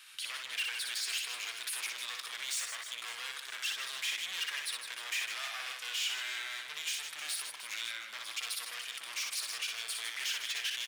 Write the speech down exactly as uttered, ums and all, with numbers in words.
Oczekiwaniem mieszkańców jest też to, że wytworzymy dodatkowe miejsca parkingowe, które przydadzą się i mieszkańcom tego osiedla, ale też licznym turystom, którzy bardzo często właśnie tu w Olszówce zaczynają swoje pierwsze wycieczki.